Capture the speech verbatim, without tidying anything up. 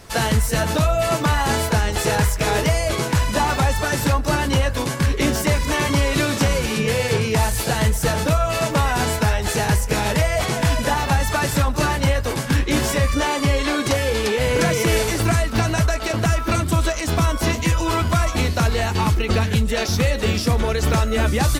Останься дома, останься скорей. Давай спасем планету и всех на ней людей. Эй, останься дома, останься скорей. Давай спасем планету и всех на ней людей. Эй. Россия, Израиль, Канада, Китай, французы, испанцы и Уругвай, Италия, Африка, Индия, Шведы, еще море стран не объятых.